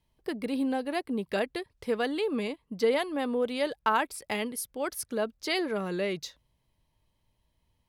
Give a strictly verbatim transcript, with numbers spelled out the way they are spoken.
गृहनगरक निकट थेवल्लीमे जयन memorial arts and sports club चलि रहल अछि।